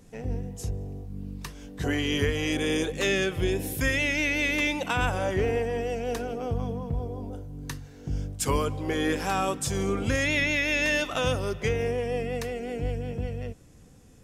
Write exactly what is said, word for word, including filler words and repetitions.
Created everything I am, taught me how to live again.